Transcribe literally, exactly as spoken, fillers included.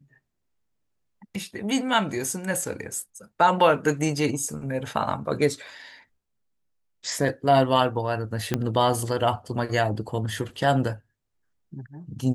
İşte bilmem diyorsun, ne soruyorsun sen? Ben bu arada D J isimleri falan bak geç setler var bu arada. Şimdi bazıları aklıma geldi konuşurken de. Hı hı.